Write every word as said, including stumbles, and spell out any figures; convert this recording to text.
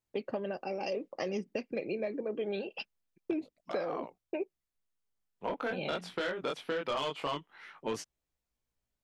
becoming alive, and it's definitely not gonna be me. So Wow. Okay, yeah. that's fair. That's fair. Donald Trump was